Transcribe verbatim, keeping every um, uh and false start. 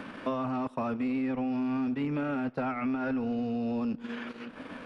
الله خبير بما تعملون